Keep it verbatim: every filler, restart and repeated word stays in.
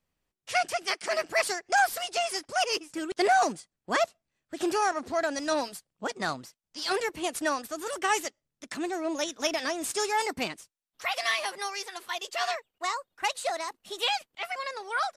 Can't take that kind of pressure! No, sweet Jesus, please! Dude, the gnomes! What? We can do our report on the gnomes. What gnomes? The underpants gnomes, the little guys that, that come in your room late, late at night and steal your underpants. Craig and I have no reason to fight each other. Well, Craig showed up. He did? Everyone in the world?